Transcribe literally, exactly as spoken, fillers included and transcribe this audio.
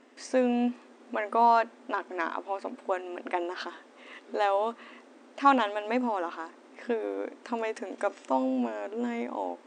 ซึ่งมันก็หนักหนาพอสมควรเหมือนกันนะคะแล้วเท่านั้นมันไม่พอหรอคะคือทำไมถึงกับต้องมาไล่ออก